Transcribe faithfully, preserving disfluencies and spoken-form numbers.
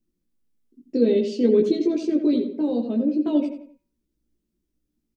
对，是我听说是会到，好像是到